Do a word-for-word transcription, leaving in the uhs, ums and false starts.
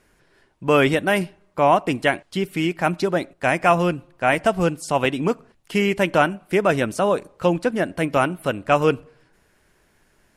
Bởi hiện nay có tình trạng chi phí khám chữa bệnh cái cao hơn, cái thấp hơn so với định mức, khi thanh toán phía bảo hiểm xã hội không chấp nhận thanh toán phần cao hơn.